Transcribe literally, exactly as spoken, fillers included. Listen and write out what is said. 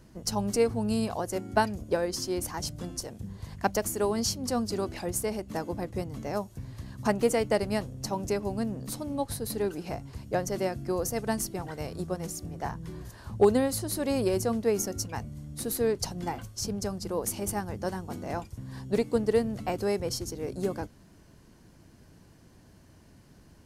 정재홍이 어젯밤 열 시 사십 분쯤 갑작스러운 심정지로 별세했다고 발표했는데요. 관계자에 따르면 정재홍은 손목 수술을 위해 연세대학교 세브란스 병원에 입원했습니다. 오늘 수술이 예정돼 있었지만 수술 전날 심정지로 세상을 떠난 건데요. 누리꾼들은 애도의 메시지를 이어가고